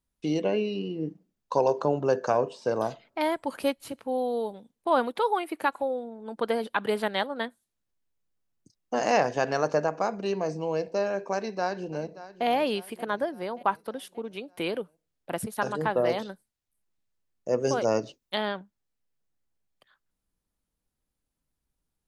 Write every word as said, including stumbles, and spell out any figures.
Tira e coloca um blackout, sei lá. É, porque, tipo, pô, é muito ruim ficar com. Não poder abrir a janela, né? É, a janela até dá pra abrir, mas não entra claridade, né? É, e fica nada a ver, um quarto todo escuro o dia inteiro. Parece que a gente tá É numa verdade. caverna. É Pô, verdade. é.